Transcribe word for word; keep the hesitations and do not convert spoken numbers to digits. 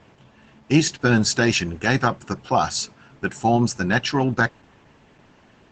Eastburn Station gave up the plus that forms the natural back